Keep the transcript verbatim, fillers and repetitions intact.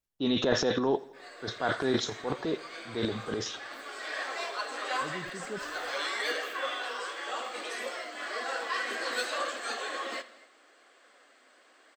tiene que hacerlo pues parte del soporte de la empresa. Oye, ¿tú qué?